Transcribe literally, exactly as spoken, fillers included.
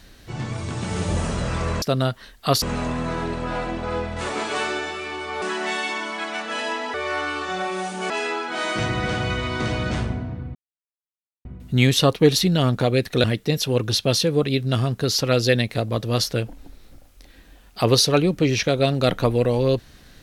As Նյու Սաթ Ուելսի նահանգապետը հայտնեց, որ կսպասե, որ իր նահանգը AstraZeneca պատվաստը Ավստրալիու բժշկական ղեկավարողը